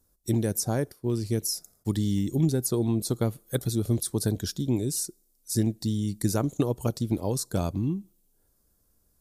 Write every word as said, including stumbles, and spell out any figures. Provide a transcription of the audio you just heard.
in der Zeit, wo sich jetzt, wo die Umsätze um circa etwas über fünfzig Prozent gestiegen ist, sind die gesamten operativen Ausgaben